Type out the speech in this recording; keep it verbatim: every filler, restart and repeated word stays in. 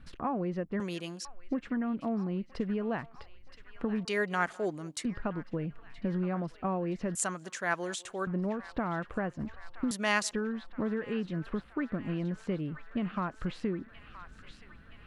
always at their meetings, which were known only to the elect, for we dared not hold them too publicly, as we almost always had some of the travelers toward the North Star present, whose masters or their agents were frequently in the city, in hot pursuit.